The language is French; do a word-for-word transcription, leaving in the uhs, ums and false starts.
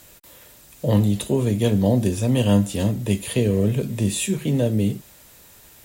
On y trouve également des Amérindiens, des Créoles, des Surinamais.